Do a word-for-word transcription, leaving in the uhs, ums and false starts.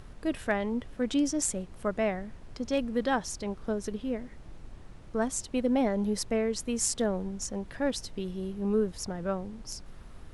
Good friend, for Jesus' sake forbear to dig the dust and close it here. Blessed be the man who spares these stones, and cursed be he who moves my bones.